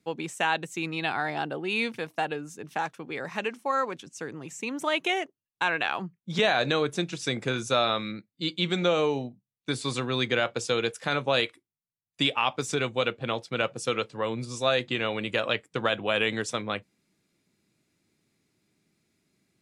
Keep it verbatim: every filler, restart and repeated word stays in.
will be sad to see Nina Arianda leave if that is, in fact, what we are headed for, which it certainly seems like it. I don't know. Yeah, no, it's interesting because um, e- even though this was a really good episode, it's kind of like the opposite of what a penultimate episode of Thrones is like, you know, when you get like the Red Wedding or something like